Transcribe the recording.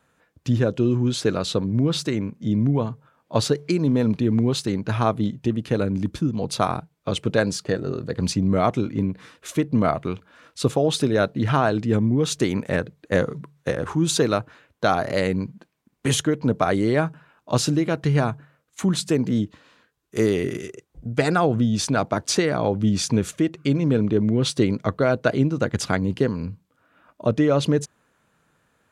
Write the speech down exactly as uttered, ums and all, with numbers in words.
de her døde hudceller som mursten i en mur, og så ind imellem de her mursten, der har vi det, vi kalder en lipidmortar, også på dansk kaldet, hvad kan man sige, en mørtel, en fedtmørtel. Så forestil jer, at I har alle de her mursten af, af, af hudceller, der er en beskyttende barriere, og så ligger det her fuldstændig øh, vandafvisende og bakterieafvisende fedt inde imellem de her mursten, og gør, at der er intet, der kan trænge igennem. Og det er også med